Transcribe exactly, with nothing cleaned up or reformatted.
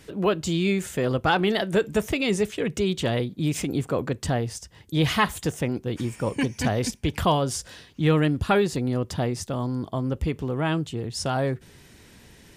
What do you feel about? I mean, the the thing is, if you're a D J, you think you've got good taste. You have to think that you've got good taste because you're imposing your taste on on the people around you. So